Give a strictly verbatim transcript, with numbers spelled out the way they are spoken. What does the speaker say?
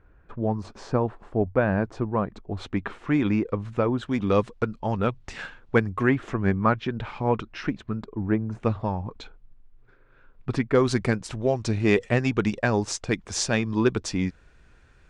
one's self forbear to write or speak freely of those we love and honour, when grief from imagined hard treatment wrings the heart. But it goes against one to hear anybody else take the same liberty.